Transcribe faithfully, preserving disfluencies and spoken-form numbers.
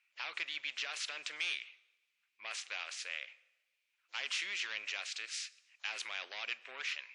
How could ye be just unto me? Must thou say. I choose your injustice as my allotted portion.